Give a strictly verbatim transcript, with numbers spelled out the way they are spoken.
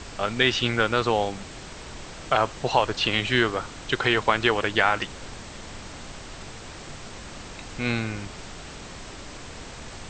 呃内心的那种啊、呃、不好的情绪吧，就可以缓解我的压力。嗯。